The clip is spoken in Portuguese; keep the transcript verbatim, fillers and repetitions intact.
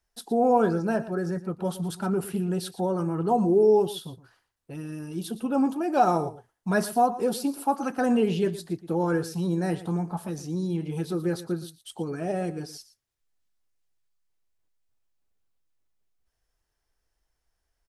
coisas, né? Por exemplo, eu posso buscar meu filho na escola na hora do almoço. É, isso tudo é muito legal. Mas falta, eu sinto falta daquela energia do escritório, assim, né? De tomar um cafezinho, de resolver as coisas com os colegas.